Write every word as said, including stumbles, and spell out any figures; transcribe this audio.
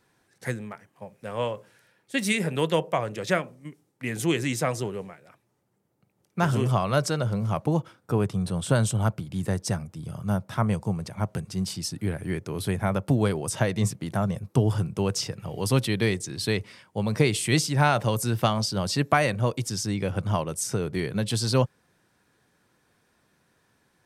开始买、哦、然后所以其实很多都抱很久，像脸书也是一上市我就买了。那很好，那真的很好。不过各位听众，虽然说它比例在降低、哦、那他没有跟我们讲它本金其实越来越多，所以它的部位我猜一定是比当年多很多钱、哦、我说绝对值，所以我们可以学习它的投资方式、哦、其实 buy and hold 一直是一个很好的策略，那就是说